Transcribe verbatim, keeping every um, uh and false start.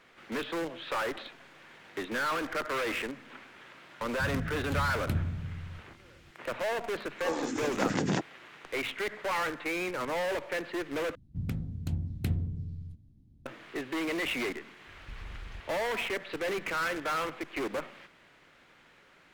missile sites is now in preparation on that imprisoned island. To halt this offensive buildup, a strict quarantine on all offensive military is being initiated. All ships of any kind bound for Cuba